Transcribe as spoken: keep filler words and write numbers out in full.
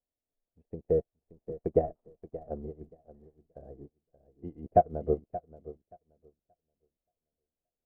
You think they, think they forget, they forget, and you, uh, you, uh, you, you can't remember, you can't remember, you can't remember.